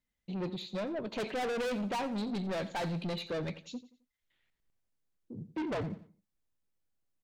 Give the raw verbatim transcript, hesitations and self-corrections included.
diye düşünüyorum ama tekrar oraya gider miyim bilmiyorum sadece güneş görmek için. Bilmiyorum.